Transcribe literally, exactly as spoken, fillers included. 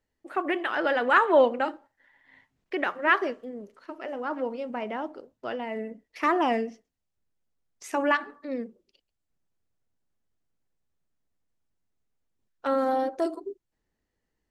Không đến nỗi gọi là quá buồn đâu. Cái đoạn rap thì ừ, không phải là quá buồn, nhưng bài đó cũng gọi là khá là sâu lắng. Ừ. Ờ, tôi cũng